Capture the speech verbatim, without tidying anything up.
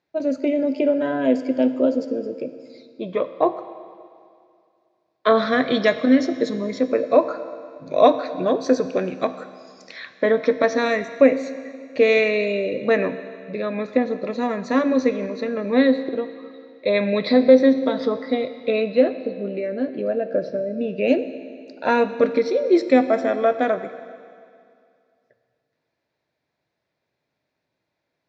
Pues es que yo no quiero nada, es que tal cosa, es que no sé qué. Y yo, ok. Ajá, y ya con eso, pues uno dice, pues ok, ok, ¿no? Se supone ok. Pero ¿qué pasaba después? Que, bueno, digamos que nosotros avanzamos, seguimos en lo nuestro. Eh, muchas veces pasó que ella, que Juliana, iba a la casa de Miguel, a, porque sí, dice que a pasar la tarde.